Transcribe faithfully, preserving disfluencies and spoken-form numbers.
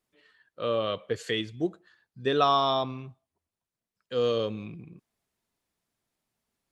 pe Facebook, de la